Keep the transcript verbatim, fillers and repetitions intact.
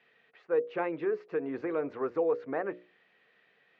That changes to New Zealand's resource management